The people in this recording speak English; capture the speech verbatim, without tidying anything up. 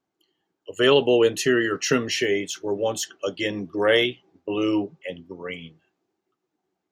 Available interior trim shades were once again grey, blue and green.